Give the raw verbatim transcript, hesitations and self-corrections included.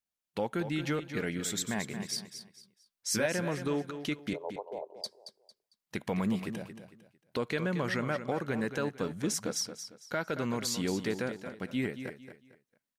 Tokio dydžio yra jūsų smegenys. Sveria maždaug kiek pieno botelis. Tik pamanykite, tokiame mažame organe telpa viskas, ką kada nors jautėte ar patyrėte.